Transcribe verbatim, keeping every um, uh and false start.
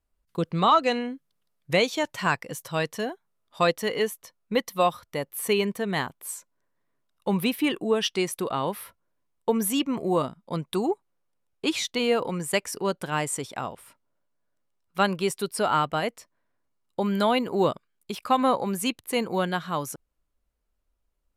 Guten Morgen! Welcher Tag ist heute? Heute ist Mittwoch, der zehnte März. Um wie viel Uhr stehst du auf? Um sieben Uhr. Und du? Ich stehe um sechs Uhr dreißig auf. Wann gehst du zur Arbeit? Um neun Uhr. Ich komme um siebzehn Uhr nach Hause.